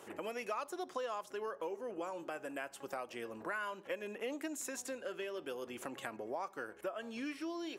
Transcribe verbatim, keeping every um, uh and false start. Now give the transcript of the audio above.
And when they got to the playoffs, they were overwhelmed by the Nets without Jaylen Brown and an inconsistent availability from Kemba Walker. The unusually